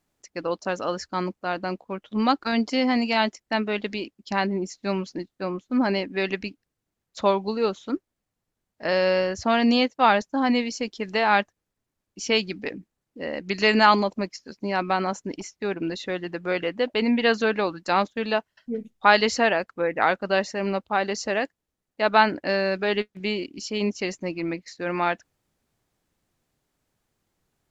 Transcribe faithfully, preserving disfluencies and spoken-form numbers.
ya da o tarz alışkanlıklardan kurtulmak. Önce hani gerçekten böyle bir kendini istiyor musun, istiyor musun? Hani böyle bir sorguluyorsun. Ee, sonra niyet varsa hani bir şekilde artık şey gibi e, birilerine anlatmak istiyorsun. Ya ben aslında istiyorum da şöyle de böyle de. Benim biraz öyle oldu. Cansu'yla Hı. paylaşarak böyle arkadaşlarımla paylaşarak ya ben e, böyle bir şeyin içerisine girmek istiyorum artık